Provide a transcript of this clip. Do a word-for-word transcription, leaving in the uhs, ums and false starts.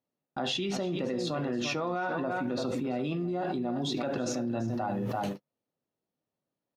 Allí se interesó en el yoga, la filosofía india y la música trascendental.